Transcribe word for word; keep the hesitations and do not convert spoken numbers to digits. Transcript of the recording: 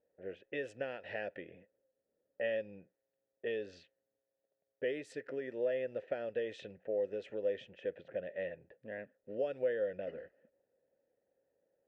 is not happy and is basically laying the foundation for this relationship is going to end. Right. One way or another.